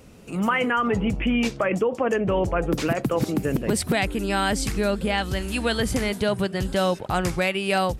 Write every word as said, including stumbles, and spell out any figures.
Mein Name G P bei Doper Than Dope, also bleibt auf dem Sender. What's cracking, y'all? It's your girl Gavlin. You were listening to Doper Than Dope on radio.